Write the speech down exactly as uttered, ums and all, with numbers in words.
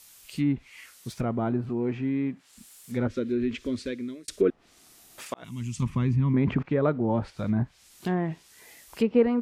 que os trabalhos hoje, graças a Deus, a gente consegue não escolher. A Maju só faz realmente o que ela gosta, né? É. Porque querendo